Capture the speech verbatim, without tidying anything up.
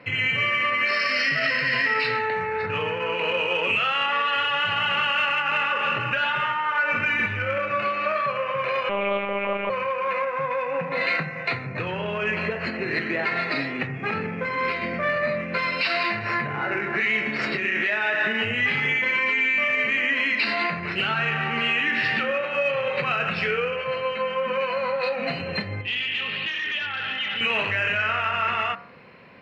Много раз